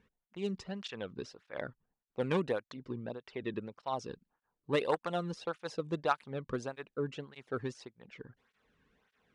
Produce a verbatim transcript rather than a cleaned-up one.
The intention of this affair, though no doubt deeply meditated in the closet, lay open on the surface of the document presented urgently for his signature.